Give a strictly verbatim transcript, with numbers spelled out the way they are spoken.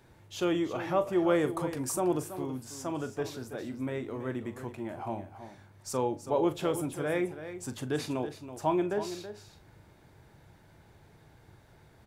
show you a healthier way of cooking some of the foods, some of the dishes that you may already be cooking at home. So what we've chosen today is a traditional Tongan dish.